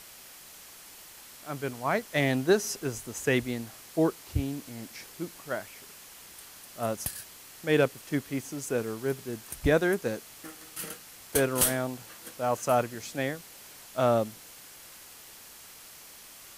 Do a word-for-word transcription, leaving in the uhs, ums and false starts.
I'm Ben White, and this is the Sabian fourteen inch hoop crasher. Uh, it's made up of two pieces that are riveted together that fit around the outside of your snare. Um,